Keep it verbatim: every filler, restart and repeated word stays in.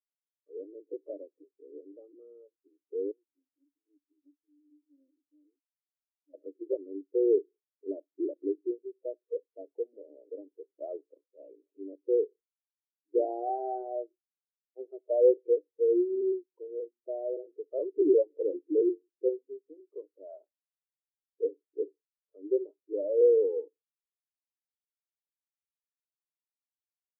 Obviamente para que se venda más y todo, prácticamente la, la Play cinco está, está como Grand Theft Auto, o sea, imagínate, ya han sacado que seis con esta Grand Theft Auto y van por el PlayStation cinco, o sea, este, son demasiado